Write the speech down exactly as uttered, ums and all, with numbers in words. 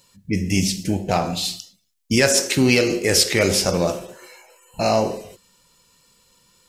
with these two terms, S Q L, S Q L Server. Uh,